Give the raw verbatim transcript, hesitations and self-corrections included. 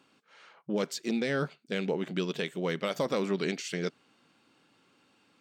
what's in there and what we can be able to take away. But I thought that was really interesting. That